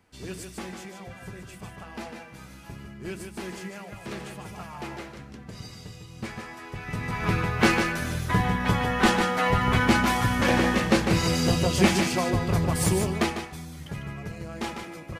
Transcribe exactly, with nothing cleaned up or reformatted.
Esse flete é um flete fatal. Esse flete é um flete fatal. Tanta gente já ultrapassou.